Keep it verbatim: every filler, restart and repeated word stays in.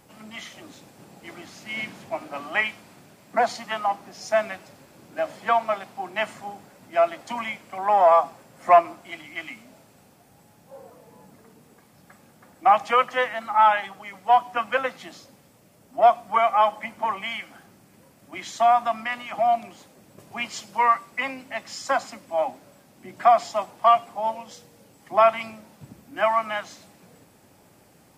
Recognitions he received from the late President of the Senate, Le Fionga Le Punefu Yalituli Toloa from Ili Ili. Now, Georgia and I, we walked the villages, walked where our people live. We saw the many homes which were inaccessible because of potholes, flooding, narrowness,